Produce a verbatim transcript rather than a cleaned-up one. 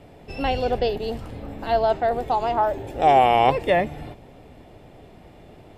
My little baby. I love her with all my heart. Aw. Okay.